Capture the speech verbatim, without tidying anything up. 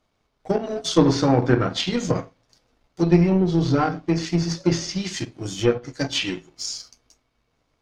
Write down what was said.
Como solução alternativa, poderíamos usar perfis específicos de aplicativos.